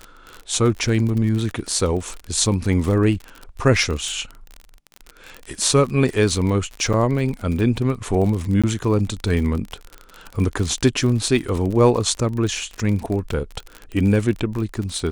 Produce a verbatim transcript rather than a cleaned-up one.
so chamber music itself is something very precious. It certainly is a most charming and intimate form of musical entertainment, and the constituency of a well-established string quartet inevitably consists